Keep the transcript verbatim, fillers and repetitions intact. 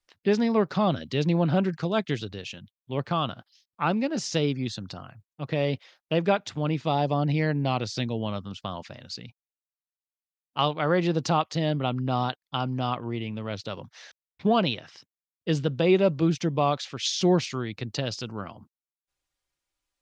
Disney Lorcana, Disney one hundred Collector's Edition, Lorcana. I'm going to save you some time, okay? They've got twenty-five on here. Not a single one of them's Final Fantasy. I'll I read you the top ten, but I'm not I'm not reading the rest of them. twentieth is the beta booster box for Sorcery Contested Realm.